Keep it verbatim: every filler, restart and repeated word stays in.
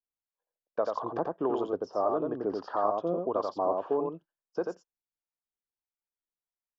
Das kontaktlose Bezahlen mittels Karte oder Smartphone setzt